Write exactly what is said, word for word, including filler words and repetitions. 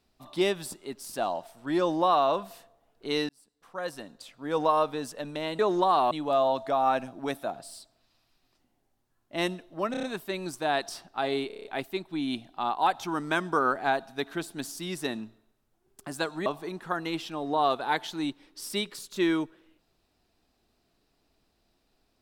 gives itself. Real love is present. Real love is Emmanuel. Real love, Emmanuel, God with us. And one of the things that I I think we uh, ought to remember at the Christmas season is that real love, incarnational love, actually seeks to